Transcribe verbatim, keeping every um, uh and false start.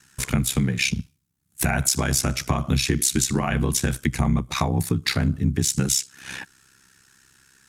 of transformation. That's why such partnerships with rivals have become a powerful trend in business.